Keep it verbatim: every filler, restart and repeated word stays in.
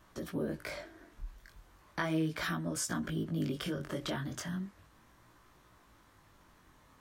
at work. A camel stampede nearly killed the janitor.